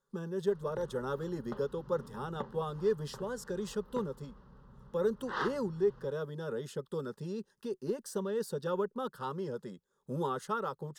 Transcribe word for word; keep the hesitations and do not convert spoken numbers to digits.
Manager દ્વારા જણાવેલી વિગતો પર ધ્યાન આપવા અંગે વિશ્વાસ કરી શકતો નથી, પરંતુ એ ઉલ્લેખ કર્યા વિના રહી શકતો નથી કે એક સમયે સજાવટમાં ખામી હતી. હું આશા રાખું છું